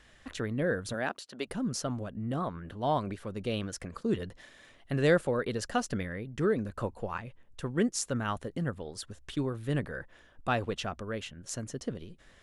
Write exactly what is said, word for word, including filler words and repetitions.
Factory nerves are apt to become somewhat numbed long before the game is concluded, and therefore it is customary, during the kokwai, to rinse the mouth at intervals with pure vinegar, by which operation sensitivity